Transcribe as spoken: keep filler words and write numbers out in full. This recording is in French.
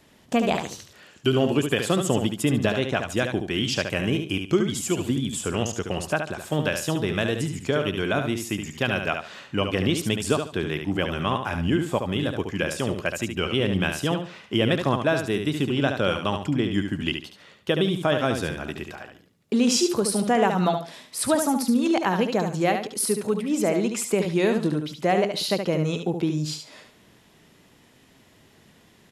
Calgary. De nombreuses personnes sont victimes d'arrêts cardiaques au pays chaque année et peu y survivent, selon ce que constate la Fondation des maladies du cœur et de l'A V C du Canada. L'organisme exhorte les gouvernements à mieux former la population aux pratiques de réanimation et à mettre en place des défibrillateurs dans tous les lieux publics. Camille Feyereisen a les détails. Les chiffres sont alarmants. soixante mille arrêts cardiaques se produisent à l'extérieur de l'hôpital chaque année au pays.